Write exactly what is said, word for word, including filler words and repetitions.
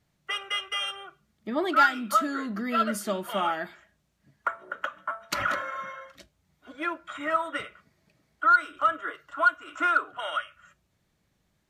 Ding, ding, ding. You've only gotten two greens so far. You killed it. three hundred twenty-two points.